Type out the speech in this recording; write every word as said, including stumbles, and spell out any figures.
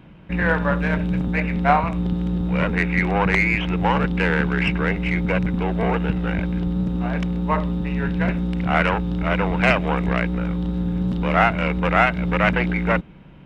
Care of our deficit, make it balance? Well, if you want to ease the monetary restraints, you've got to go more than that. Right. What would be your judgment? I don't, I don't have one right now, but I, uh, but I, but I think we've got